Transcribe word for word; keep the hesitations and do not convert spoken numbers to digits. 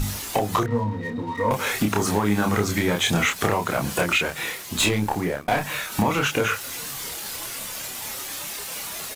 ogromnie dużo i pozwoli nam rozwijać nasz program. Także dziękujemy. Możesz też